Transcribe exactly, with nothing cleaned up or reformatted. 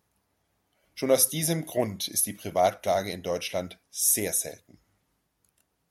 Schon aus diesem Grund ist die Privatklage in Deutschland sehr selten.